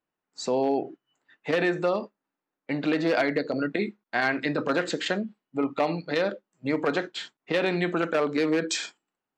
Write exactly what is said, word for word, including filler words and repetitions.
So here is the IntelliJ IDEA community, and in the project section will come here new project. Here in new project I'll give it